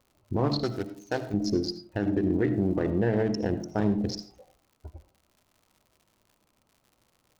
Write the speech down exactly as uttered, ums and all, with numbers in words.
Most of the sentences have been written by nerds and scientists.